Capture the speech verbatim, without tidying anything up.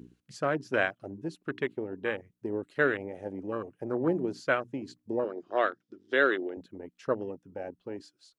Besides that, on this particular day, they were carrying a heavy load, and the wind was southeast, blowing hard, the very wind to make trouble at the bad places.